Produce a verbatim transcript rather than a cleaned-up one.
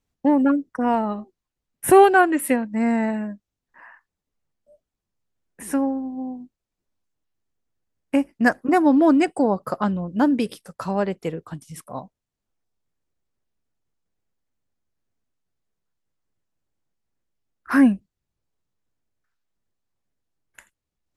もうなんか、そうなんですよね。そう。え、な、でももう猫はか、あの、何匹か飼われてる感じですか？はい。